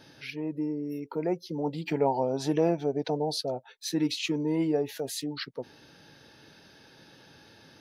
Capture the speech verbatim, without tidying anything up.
J'ai des collègues qui m'ont dit que leurs, heu, élèves avaient tendance à sélectionner et à effacer ou je sais pas